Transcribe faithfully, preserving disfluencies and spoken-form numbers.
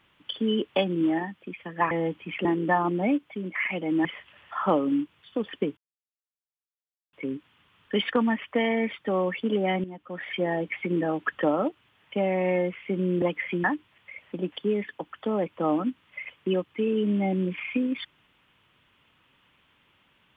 ki enya tis ra tis landame tin Helenas home so spiti. Riscomaste sto hiliania cosia exinda octo que sin lexina ilikies octo eton iopin misis